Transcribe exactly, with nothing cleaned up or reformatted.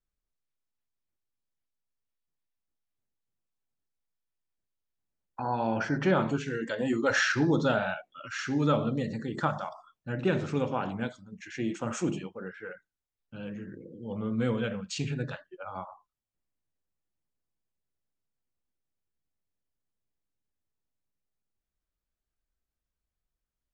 哦，是这样，就是感觉有个实物在，呃实物在我们面前可以看到，但是电子书的话，里面可能只是一串数据，或者是，呃，是我们没有那种亲身的感觉啊。